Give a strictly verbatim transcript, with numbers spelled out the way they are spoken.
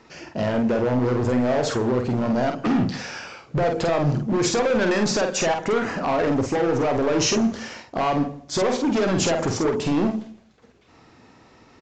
And along with everything else, we're working on that. But um, we're still in an inset chapter uh, in the flow of Revelation. Um, so let's begin in chapter fourteen.